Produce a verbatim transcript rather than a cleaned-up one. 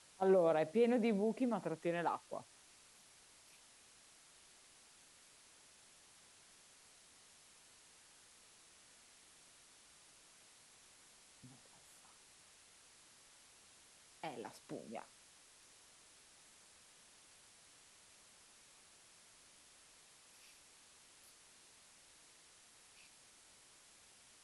Allora, è pieno di buchi ma trattiene l'acqua. È la spugna.